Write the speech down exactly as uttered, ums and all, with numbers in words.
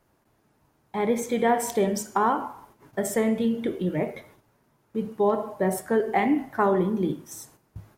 Aristida stems are ascending to erect, with both basal and cauline leaves.